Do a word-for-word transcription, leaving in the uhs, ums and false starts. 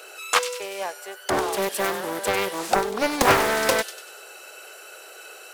อยากจะเธอทำหัวใจของผมละลาย